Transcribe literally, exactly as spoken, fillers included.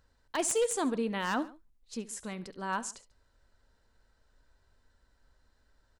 "I see somebody now!" she exclaimed at last.